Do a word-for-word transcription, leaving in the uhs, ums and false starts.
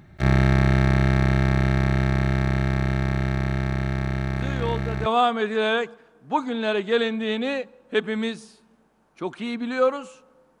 Bu yolda devam edilerek bugünlere gelindiğini hepimiz çok iyi biliyoruz.